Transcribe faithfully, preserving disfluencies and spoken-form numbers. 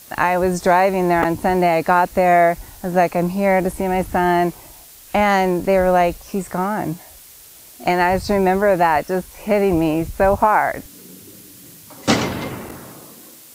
I was driving there on Sunday. I got there. I was like, I'm here to see my son. And they were like, he's gone. And I just remember that just hitting me so hard.